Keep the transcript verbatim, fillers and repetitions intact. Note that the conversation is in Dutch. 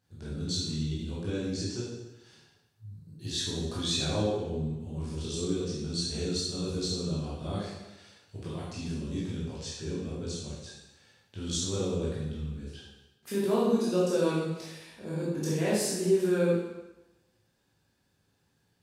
bij mensen die in opleiding zitten, is gewoon cruciaal om, om ervoor te zorgen dat die mensen heel snel, veel sneller dan vandaag, op een actieve manier kunnen participeren op de arbeidsmarkt. Dus dat is wel wat wij kunnen doen weer. Ik vind het wel goed dat uh, het bedrijfsleven